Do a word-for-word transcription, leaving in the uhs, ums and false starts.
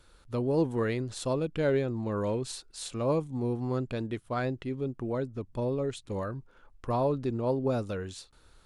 The wolverine, solitary and morose, slow of movement and defiant even toward the polar storm, prowled in all weathers.